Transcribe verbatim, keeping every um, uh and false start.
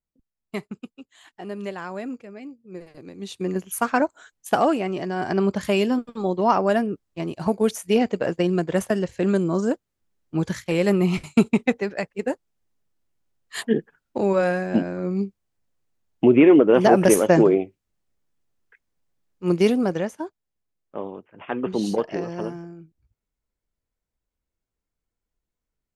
يعني انا من العوام كمان، م- م- مش من الصحراء. بس اه يعني انا انا متخيله الموضوع اولا، يعني هوجورتس دي هتبقى زي المدرسه اللي في فيلم الناظر، متخيله ان هي هتبقى كده. و مدير المدرسة لا ممكن يبقى بس اسمه ايه؟ مدير المدرسه اه الحاج مش صنباطي مثلا. آه